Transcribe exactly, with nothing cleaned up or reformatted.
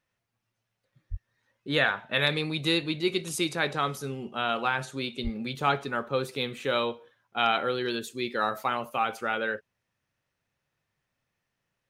Yeah, and I mean, we did we did get to see Ty Thompson uh, last week, and we talked in our post game show uh, earlier this week, or our final thoughts rather.